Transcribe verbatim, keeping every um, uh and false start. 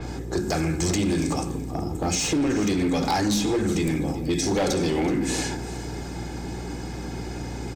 그 땅을 누리는 것, 그러니까 쉼을 누리는 것, 안식을 누리는 것, 이 두 가지 내용을